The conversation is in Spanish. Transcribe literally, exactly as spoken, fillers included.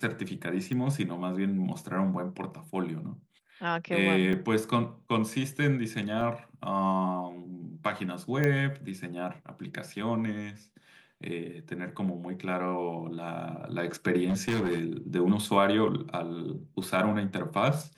certificadísimo, sino más bien mostrar un buen portafolio, ¿no? Ah, qué bueno. Eh, pues con- consiste en diseñar um, páginas web, diseñar aplicaciones, eh, tener como muy claro la, la experiencia del- de un usuario al usar una interfaz